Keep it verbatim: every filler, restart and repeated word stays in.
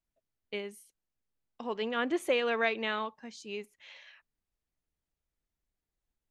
is holding on to Sayla right now because she's